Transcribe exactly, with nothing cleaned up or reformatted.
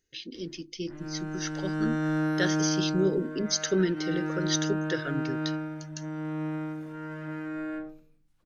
Entitäten zugesprochen, dass es sich nur um instrumentelle Konstrukte handelt.